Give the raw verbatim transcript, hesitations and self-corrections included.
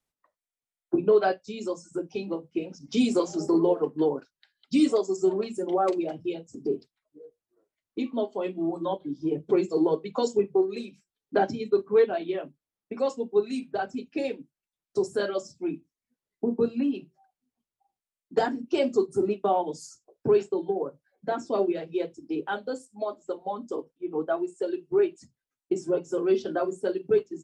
We know that Jesus is the King of Kings. Jesus is the Lord of Lords. Jesus is the reason why we are here today. If not for him, we will not be here. Praise the Lord. Because we believe that he is the great I am. Because we believe that he came to set us free. We believe that he came to deliver us. Praise the Lord. That's why we are here today. And this month is the month of, you know, that we celebrate his resurrection, that we celebrate his